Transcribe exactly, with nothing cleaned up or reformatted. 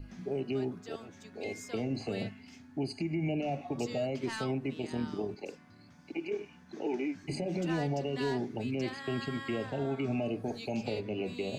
जो स्टैंड्स है उसकी भी मैंने आपको बताया कि सेवेंटी परसेंट ग्रोथ है। तो जो उड़ीसा का जो हमारा जो हमने एक्सपेंशन किया था वो भी हमारे को कम पड़ने लग गया है।